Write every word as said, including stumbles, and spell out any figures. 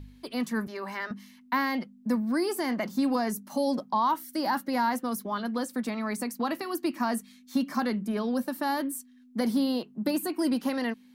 interview him. And the reason that he was pulled off the F B I's most wanted list for January sixth, what if it was because he cut a deal with the feds? That he basically became an